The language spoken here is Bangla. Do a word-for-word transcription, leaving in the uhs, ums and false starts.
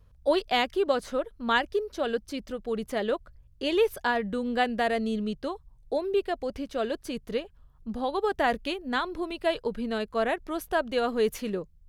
ওই একই বছর মার্কিন চলচ্চিত্র পরিচালক এলিস আর ডুঙ্গান দ্বারা নির্মিত অম্বিকাপথী চলচ্চিত্রে ভগবতারকে নাম ভূমিকায় অভিনয় করার প্রস্তাব দেওয়া হয়েছিল।